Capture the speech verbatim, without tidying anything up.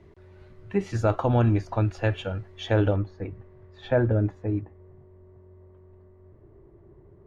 "This is a common misconception," Sheldon said.